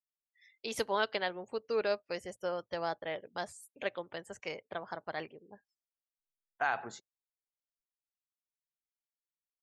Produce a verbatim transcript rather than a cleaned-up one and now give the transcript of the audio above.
Y supongo que en algún futuro, pues esto te va a traer más recompensas que trabajar para alguien más. Ah, pues